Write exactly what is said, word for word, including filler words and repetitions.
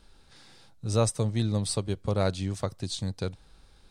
z Aston Villą sobie poradził faktycznie ten